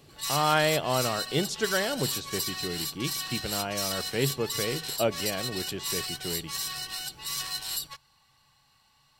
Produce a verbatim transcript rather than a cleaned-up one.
eye on our Instagram, which is fifty-two eighty Geek. Keep an eye on our Facebook page, again, which is fifty-two eighty Geek.